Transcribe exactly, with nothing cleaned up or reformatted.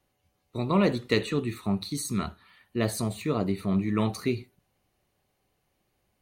Pendant la dictature du franquisme, la censure a défendu l'entrée.